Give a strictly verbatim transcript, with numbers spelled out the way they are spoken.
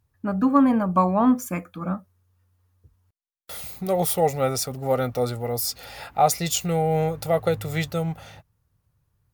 Надуване на балон в сектора? Много сложно е да се отговори на този въпрос. Аз лично това, което виждам,